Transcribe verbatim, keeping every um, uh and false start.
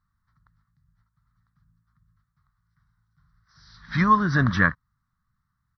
Fuel is injected.